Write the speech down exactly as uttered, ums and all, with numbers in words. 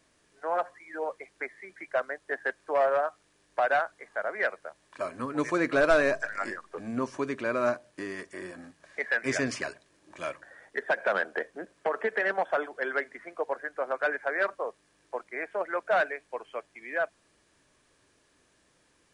no ha sido específicamente exceptuada para estar abierta. Claro, no, no fue declarada, eh, no fue declarada eh, eh, esencial. esencial. Claro. Exactamente. ¿Por qué tenemos el veinticinco por ciento de los locales abiertos? Porque esos locales, por su actividad